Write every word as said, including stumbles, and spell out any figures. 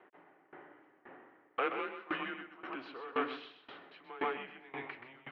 I'd like for you to put this verse to my evening commute.